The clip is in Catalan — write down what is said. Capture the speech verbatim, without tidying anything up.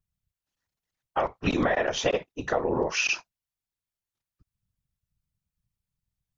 El clima era sec i calorós.